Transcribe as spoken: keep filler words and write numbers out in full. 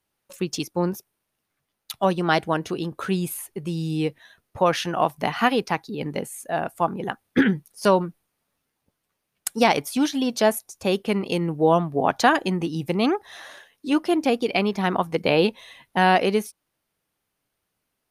three teaspoons. Or you might want to increase the portion of the haritaki in this uh, formula. So yeah, it's usually just taken in warm water in the evening. You can take it any time of the day. Uh, it is